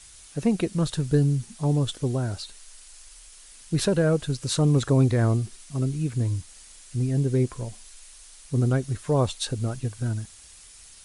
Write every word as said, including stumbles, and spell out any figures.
I think it must have been almost the last. We set out as the sun was going down on an evening in the end of April, when the nightly frosts had not yet vanished.